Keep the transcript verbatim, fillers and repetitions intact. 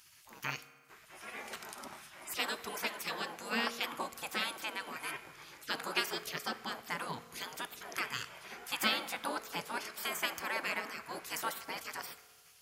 새누 동생 재원부의 한국 디자인 진흥원은 전국에서 다섯 번째로 광주 충전에 디자인 주도 제조 혁신센터를 마련하고 개소식을 가졌습니다.